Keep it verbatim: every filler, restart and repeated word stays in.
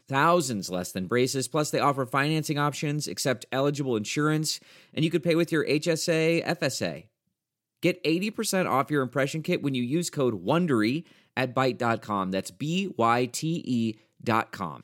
Thousands less than braces, plus they offer financing options, accept eligible insurance, and you could pay with your H S A, F S A. Get eighty percent off your impression kit when you use code WONDERY at Byte dot com. That's B Y T E dot com.